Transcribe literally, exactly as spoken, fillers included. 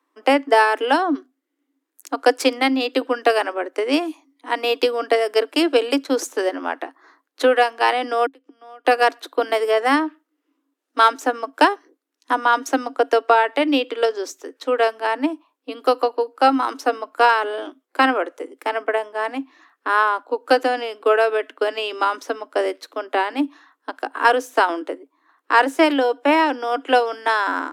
ఉంటే దారిలో ఒక చిన్న నీటి గుంట కనబడుతుంది. ఆ నీటి గుంట దగ్గరికి వెళ్ళి చూస్తుంది అనమాట. చూడంగానే నోటి నోట కరుచుకున్నది కదా మాంసం ముక్క, ఆ మాంసం ముక్కతో పాటే నీటిలో చూస్తుంది. చూడంగానే ఇంకొక కుక్క మాంసం ముక్క కనబడుతుంది. కనపడంగానే ఆ కుక్కతోని గొడవ పెట్టుకొని మాంసం ముక్క తెచ్చుకుంటా అని అరుస్తూ ఉంటుంది. అరిసే లోపే ఆ నోట్లో ఉన్న